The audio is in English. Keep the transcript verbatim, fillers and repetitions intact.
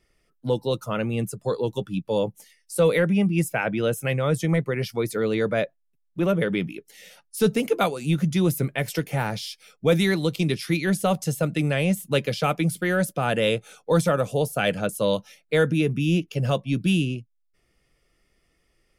local economy and support local people. So Airbnb is fabulous. And I know I was doing my British voice earlier, but we love Airbnb. So think about what you could do with some extra cash, whether you're looking to treat yourself to something nice, like a shopping spree or a spa day, or start a whole side hustle. Airbnb can help you be